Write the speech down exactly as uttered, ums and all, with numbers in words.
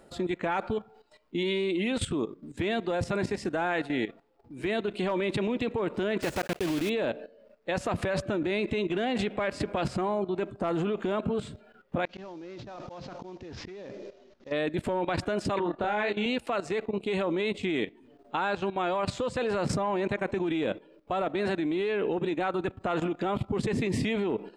sindicato, e isso, vendo essa necessidade, vendo que realmente é muito importante essa categoria, essa festa também tem grande participação do deputado Júlio Campos para que realmente ela possa acontecer é, de forma bastante salutar e fazer com que realmente haja uma maior socialização entre a categoria. Parabéns, Ademir. Obrigado, deputado Júlio Campos, por ser sensível